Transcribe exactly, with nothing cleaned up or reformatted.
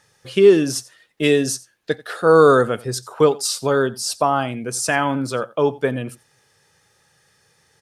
His is the curve of his quilt slurred spine. The sounds are open and